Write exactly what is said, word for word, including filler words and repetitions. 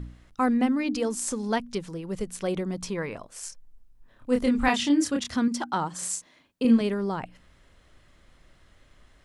Our memory deals selectively with its later materials, with impressions which come to us in later life.